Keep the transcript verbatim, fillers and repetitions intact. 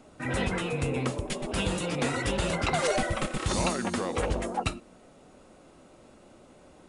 Time travel.